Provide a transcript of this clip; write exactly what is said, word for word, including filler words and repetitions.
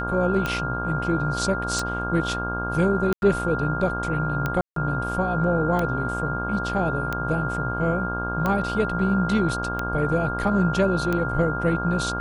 coalition including sects which, though they differed in doctrine and government far more widely from each other than from her, might yet be induced by their common jealousy of her greatness